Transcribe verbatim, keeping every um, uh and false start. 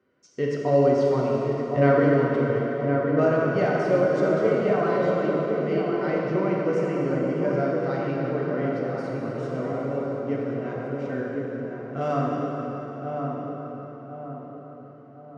It's always funny, and I really enjoy it. And I really but um, yeah, so so J P L actually made, I enjoyed listening to it because I I hate Corey Graves now so much, so I will give them that for sure. Um, um,